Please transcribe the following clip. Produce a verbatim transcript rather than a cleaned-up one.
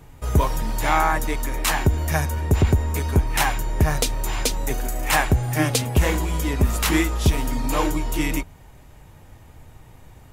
Fucking God, it could happen, happen. It could happen, happen. It could happen. B G K, we in this bitch, and you know we get it.